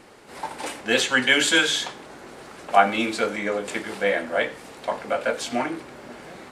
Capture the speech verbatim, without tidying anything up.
This reduces by means of the iliotibial band, right? Talked about that this morning.